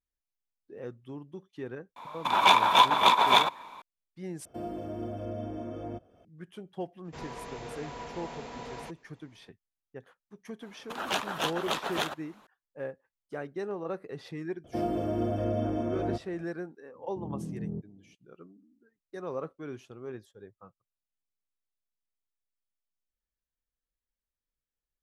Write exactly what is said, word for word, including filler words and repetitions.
e, durduk yere, tamam mı? Yani durduk yere bir insan bütün toplum içerisinde, mesela çoğu toplum içerisinde kötü bir şey. Yani bu kötü bir şey olduğu için doğru bir şey de değil. E, yani genel olarak e, şeyleri düşünüyorum. Yani böyle şeylerin e, olmaması gerektiğini düşünüyorum. Genel olarak böyle düşünüyorum. Öyle söyleyeyim kanka.